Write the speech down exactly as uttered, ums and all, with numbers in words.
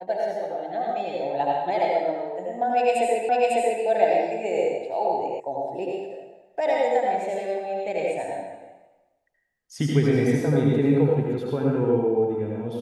Me parece por lo menos a mí, o las mujeres, cuando ustedes más ven ese tipo, ven ese tipo de reality de show, de conflicto. Pero este también se ve muy interesante. Sí, pues en este también tienen conflictos cuando, digamos,